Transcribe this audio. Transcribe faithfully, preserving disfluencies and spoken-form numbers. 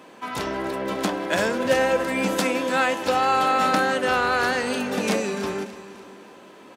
And everything I thought